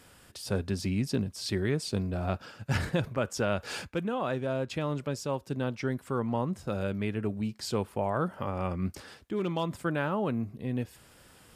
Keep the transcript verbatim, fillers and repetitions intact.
It's a disease and it's serious. And uh, but uh, but no, I've uh, challenged myself to not drink for a month. Uh, made it a week so far. Um, doing a month for now, and and if